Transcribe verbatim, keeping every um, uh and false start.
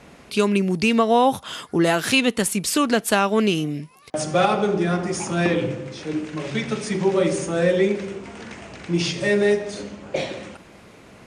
יום לימודים ארוך ולהרחיב את הסבסוד לצהרונים. ההצבעה במדינת ישראל של מרבית הציבור הישראלי נשענת